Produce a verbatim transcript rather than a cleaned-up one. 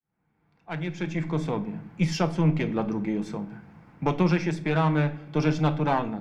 A nie przeciwko sobie i z szacunkiem dla drugiej osoby. Bo to, że się spieramy, to rzecz naturalna.